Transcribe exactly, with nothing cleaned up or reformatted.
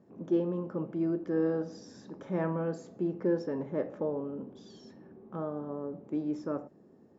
gaming computers, cameras, speakers, and headphones. Uh, these are